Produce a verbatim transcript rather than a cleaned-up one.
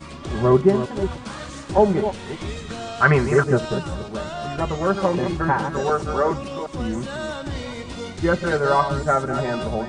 Road game? Home game. I mean, they're just good. You got the worst home team versus the worst road team. Yesterday, the Rockies have it in hand the whole